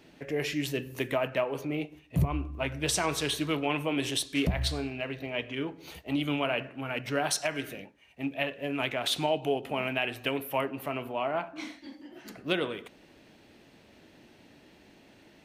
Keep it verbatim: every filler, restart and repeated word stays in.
issues that, that God dealt with me. If I'm like, this sounds so stupid. One of them is just be excellent in everything I do. And even when I, when I dress, everything. And, and, and like a small bullet point on that is don't fart in front of Laura. Literally.